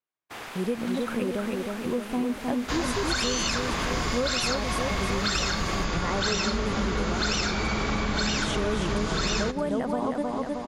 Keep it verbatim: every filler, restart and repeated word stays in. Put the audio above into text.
Hidden in the cradle, you will find a goose for the source, and I will lead you. Surely, no one of all the